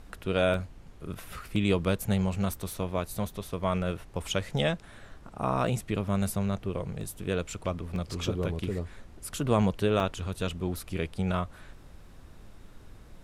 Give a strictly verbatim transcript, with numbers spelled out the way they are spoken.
które w chwili obecnej można stosować, są stosowane powszechnie, a inspirowane są naturą. Jest wiele przykładów w naturze skrzydła takich. Motyla. Skrzydła motyla, czy chociażby łuski rekina.